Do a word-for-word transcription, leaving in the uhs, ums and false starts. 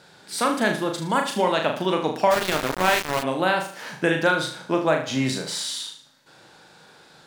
sometimes looks much more like a political party on the right or on the left than it does look like Jesus.